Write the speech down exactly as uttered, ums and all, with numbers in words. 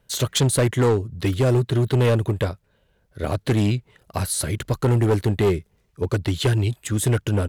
Construction సైట్లో దెయ్యాలు తిరుగుతున్నాయనుకుంటా. రాత్రి ఆ సైట్ పక్క నుండి వెళ్తుంటే ఒక దెయ్యాన్ని చూసినట్టున్నాను.